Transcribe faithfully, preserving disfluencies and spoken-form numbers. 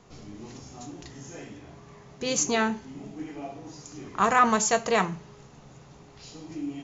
песня арам асятрян